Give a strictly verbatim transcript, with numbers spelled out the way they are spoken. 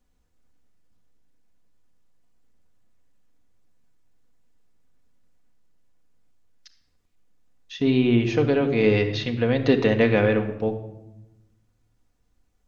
Sí, yo creo que simplemente tendría que haber un poco